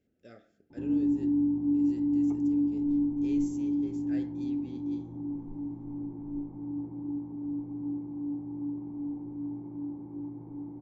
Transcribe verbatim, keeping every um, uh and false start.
Yeah, I don't know, is it is it this okay? A C H I E V E.